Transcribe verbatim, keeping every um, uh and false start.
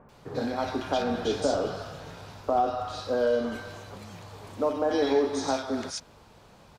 and they had to challenge themselves. But um, not many horses have been